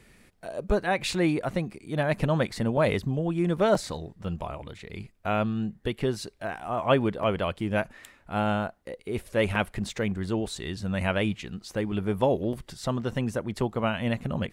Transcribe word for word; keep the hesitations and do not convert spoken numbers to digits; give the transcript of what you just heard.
Uh, but actually, I think, you know, economics in a way is more universal than biology, um, because uh, I would I would argue that uh, if they have constrained resources and they have agents, they will have evolved some of the things that we talk about in economics.